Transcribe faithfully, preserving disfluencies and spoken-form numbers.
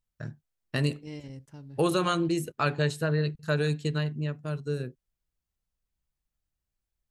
Yani Ee, tabii. o zaman biz arkadaşlar karaoke night mi yapardık?